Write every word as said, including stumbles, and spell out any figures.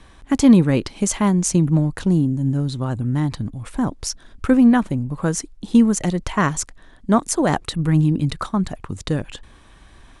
At any rate, his hands seemed more clean than those of either Manton or Phelps, proving nothing because he was at a task not so apt to bring him into contact with dirt.